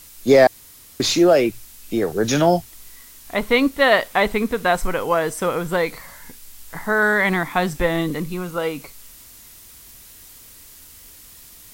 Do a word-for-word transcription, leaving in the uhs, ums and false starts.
Yeah. Was she like the original? I think that I think that that's what it was. So it was like her and her husband, and he was like